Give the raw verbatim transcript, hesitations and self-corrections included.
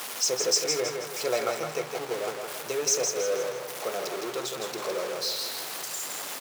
Se prescribe que la imagen de cúpula debe ser con atributos multicolores.